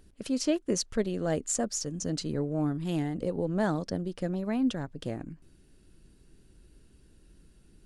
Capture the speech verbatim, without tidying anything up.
If you take this pretty light substance into your warm hand, it will melt and become a raindrop again.